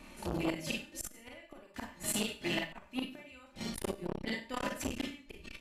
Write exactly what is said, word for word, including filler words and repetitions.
Con el chip se debe colocar siempre en la parte inferior sobre un plato recipiente